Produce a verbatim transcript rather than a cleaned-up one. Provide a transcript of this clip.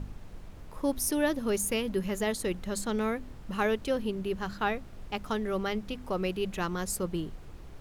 খুবছুৰট হৈছে দুহেজাৰ চৈধ্য চনৰ ভাৰতীয় হিন্দী ভাষাৰ এখন ৰোমান্টিক কমেডী ড্ৰামা ছবি।